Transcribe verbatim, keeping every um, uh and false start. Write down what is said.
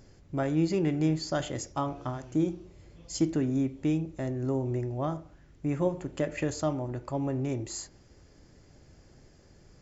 By using the names such as Ang Ah Tee, Sitoh Yih Pin and Lou Mee Wah, we hope to capture some of the common names.